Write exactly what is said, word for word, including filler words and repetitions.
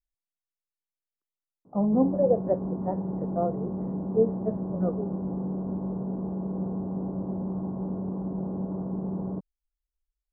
El nombre de practicants catòlics és desconegut.